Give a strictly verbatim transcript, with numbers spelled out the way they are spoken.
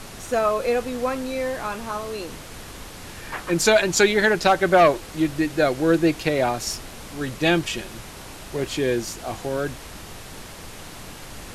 So it'll be one year on Halloween. And so and so you're here to talk about you did the Worthy Chaos Redemption, which is a horde